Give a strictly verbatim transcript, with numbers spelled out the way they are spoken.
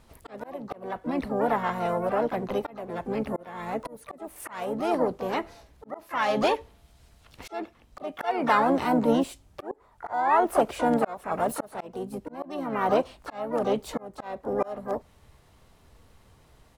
अगर डेवलपमेंट हो रहा है, ओवरऑल कंट्री का डेवलपमेंट हो रहा है, तो उसके जो फायदे होते हैं वो फायदे should trickle down and reach to all sections of our society. जितने भी हमारे, चाहे वो रिच हो चाहे पुअर हो,